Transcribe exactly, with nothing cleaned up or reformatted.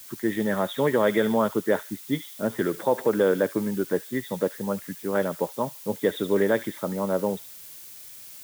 toutes les générations. Il y aura également un côté artistique, hein, c'est le propre de la, de la commune de Passy, son patrimoine culturel important. Donc il y a ce volet-là qui sera mis en avant aussi.